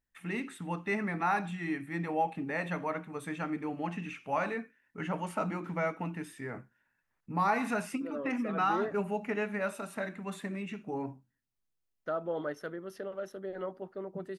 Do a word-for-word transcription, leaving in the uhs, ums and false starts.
Netflix, vou terminar de ver The Walking Dead agora que você já me deu um monte de spoiler, eu já vou saber o que vai acontecer. Mas assim que eu Não, terminar, eu saber, vou querer ver essa série que você me indicou. tá bom, mas saber você não vai saber não, porque eu não contei